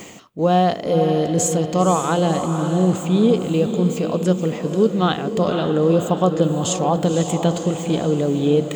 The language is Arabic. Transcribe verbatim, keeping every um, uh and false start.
وللسيطرة على النمو فيه ليكون في أضيق الحدود مع إعطاء الأولوية فقط للمشروعات التي تدخل في أولويات